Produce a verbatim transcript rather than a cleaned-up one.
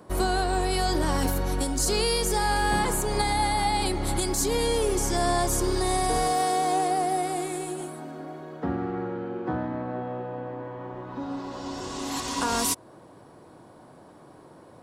For your life in Jesus' name, in Jesus' name. I